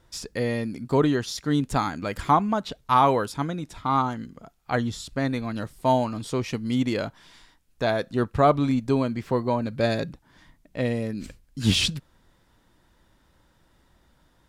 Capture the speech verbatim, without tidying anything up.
and go to your screen time. Like, how much hours, how many time are you spending on your phone, on social media, that you're probably doing before going to bed? And you should